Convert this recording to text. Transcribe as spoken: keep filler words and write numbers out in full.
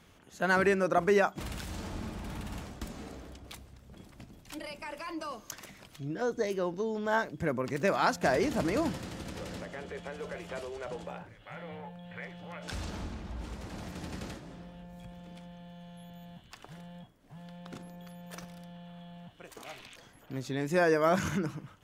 Están abriendo trampilla. Recargando. No sé cómo una... ¿Pero por qué te vas, Kaiz, amigo? Los atacantes han localizado una bomba. Preparo, tres, cuatro. Mi silencio ha llevado... No.